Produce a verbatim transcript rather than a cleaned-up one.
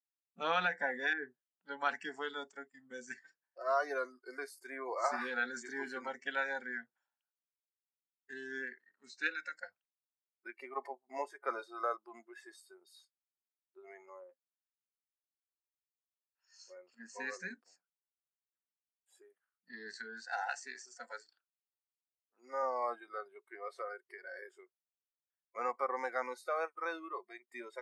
No, la cagué. Lo marqué fue el otro, que imbécil. Ay, era el, el estribo. Ah, sí, era el estribo, yo marqué la de arriba. Eh, ¿Usted le toca? ¿De qué grupo musical es el álbum Resistance? dos mil nueve. Bueno, ¿Resistance? Sí. Y eso es... Ah, sí, eso está fácil. No, yo, yo que iba a saber qué era eso. Bueno, perro, me ganó esta vez re duro. veintidós a